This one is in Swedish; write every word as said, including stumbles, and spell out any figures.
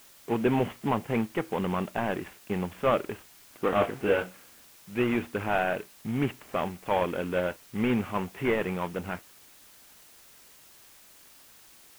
och det måste man tänka på när man är i, inom service. Att eh, det är just det här, mitt samtal eller min hantering av den här